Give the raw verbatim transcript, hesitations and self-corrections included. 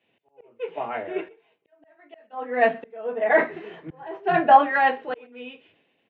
on fire. You'll never get Belgarath to go there. Last time Belgarath played me,